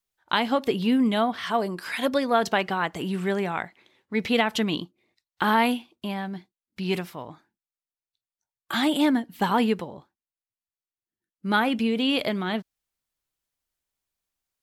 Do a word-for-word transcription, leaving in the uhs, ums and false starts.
I hope that you know how incredibly loved by God that you really are. Repeat after me. I am beautiful. I am valuable. My beauty and my